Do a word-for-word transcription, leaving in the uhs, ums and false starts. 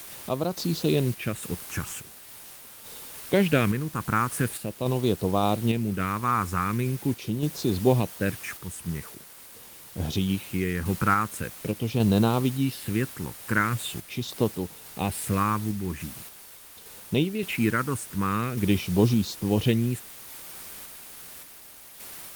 a vrací se jen čas od času. Každá minuta práce v Satanově továrně mu dává záminku činit si z Boha terč posměchu. Hřích je jeho práce, protože nenávidí světlo, krásu, čistotu a slávu Boží. Největší radost má, když Boží stvoření